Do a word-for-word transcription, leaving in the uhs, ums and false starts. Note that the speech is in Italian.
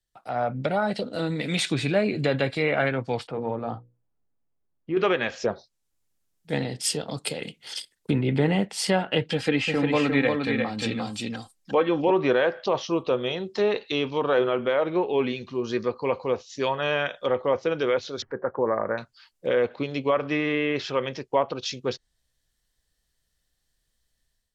A Brighton, eh, mi mi scusi, lei da, da che aeroporto vola? Io da Venezia. Venezia, ok. Quindi Venezia e preferisce un volo Preferisce un volo diretto, diretto, immagino. immagino. Voglio un volo diretto assolutamente e vorrei un albergo all inclusive con la colazione. La colazione deve essere spettacolare. Eh, quindi guardi solamente quattro cinque